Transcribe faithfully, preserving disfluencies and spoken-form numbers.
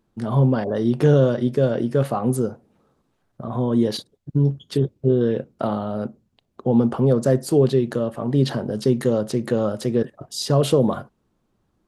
然后买了一个一个一个房子，然后也是，嗯，就是呃，我们朋友在做这个房地产的这个这个这个销售嘛，